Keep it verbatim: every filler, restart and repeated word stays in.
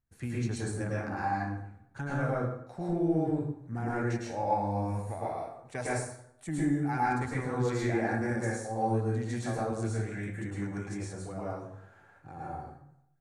features in them, and kind of a cool marriage of uh, just two and technology, and then there's all the digital wizardry you could do with this as well. Uh,